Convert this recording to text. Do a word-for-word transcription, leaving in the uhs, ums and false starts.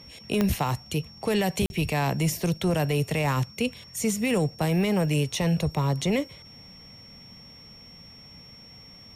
Infatti, quella tipica di struttura dei tre atti si sviluppa in meno di cento pagine